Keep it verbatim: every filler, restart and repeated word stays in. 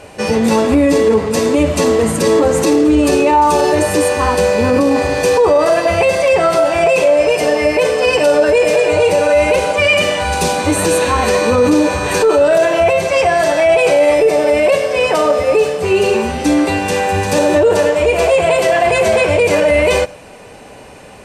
The more you look different, the close to me. Oh, this is how you. Oh, lady, oh, lady, lady, oh, lady, lady. This is how you. Oh, lady, oh, lady, lady, oh, lady. Oh, lady, lady, lady.